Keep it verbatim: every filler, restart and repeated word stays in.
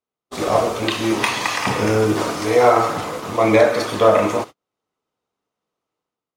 Die Arbeit irgendwie äh, sehr, man merkt, dass du da einfach